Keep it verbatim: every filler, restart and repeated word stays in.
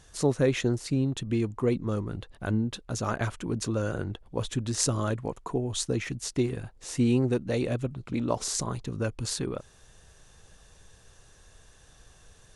Consultation seemed to be of great moment, and, as I afterwards learned, was to decide what course they should steer, seeing that they evidently lost sight of their pursuer.